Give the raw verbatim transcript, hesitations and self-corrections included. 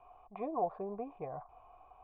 June will soon be here.